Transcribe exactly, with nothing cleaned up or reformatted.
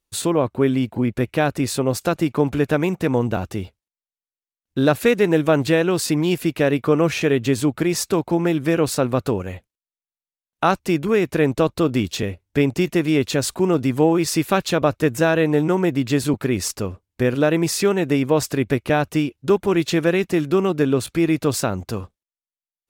solo a quelli i cui peccati sono stati completamente mondati. La fede nel Vangelo significa riconoscere Gesù Cristo come il vero Salvatore. Atti due e trentotto dice: «Pentitevi e ciascuno di voi si faccia battezzare nel nome di Gesù Cristo, per la remissione dei vostri peccati, dopo riceverete il dono dello Spirito Santo».